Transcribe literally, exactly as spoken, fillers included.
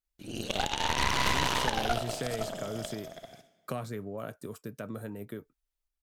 yhdeksänkymmentäseitsemän, yhdeksänkymmentäkahdeksan vuodet justi tämmöisen niinku